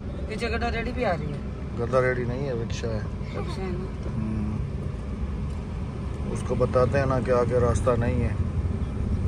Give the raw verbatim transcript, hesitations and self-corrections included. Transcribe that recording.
पीछे गड्ढा रेडी भी आ रही है। गड्ढा रेडी नहीं है, रिक्शा है। रिक्शा है ना। उसको बताते हैं ना कि आगे रास्ता नहीं है।